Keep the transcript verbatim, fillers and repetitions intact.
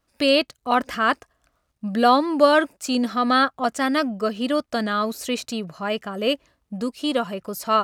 पेट अर्थात् ब्लमबर्ग चिह्नमा अचानक गहिरो तनाउ सृष्टि भएकाले दुखिरहेको छ।